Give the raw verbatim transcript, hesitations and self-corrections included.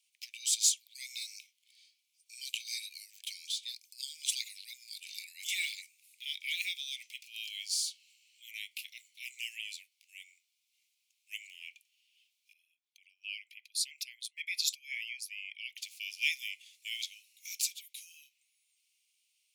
produces ringing, modulated overtones, yeah, almost like a ring modulator. Yeah, uh, I have a lot of people always, when I, I never use a ring, ring mod, uh, but a lot of people sometimes, maybe it's just the way I use the Octafuzz lately, they always go, that's such a cool